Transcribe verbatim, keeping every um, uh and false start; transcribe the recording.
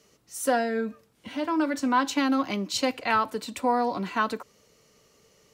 So head on over to my channel and check out the tutorial on how to